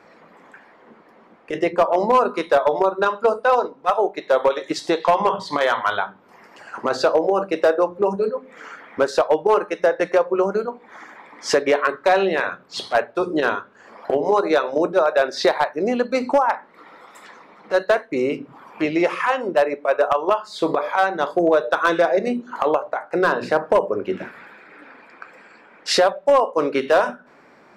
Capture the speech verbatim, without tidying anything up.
Ketika umur kita umur enam puluh tahun, baru kita boleh istiqamah semayang malam. Masa umur kita dua puluh dulu, masa umur kita tiga puluh dulu. Segi akalnya, sepatutnya umur yang muda dan sihat ini lebih kuat. Tetapi pilihan daripada Allah Subhanahu wa ta'ala ini, Allah tak kenal siapa pun kita. Siapa pun kita,